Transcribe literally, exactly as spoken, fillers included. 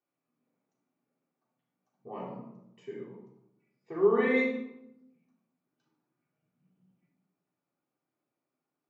One, two, three.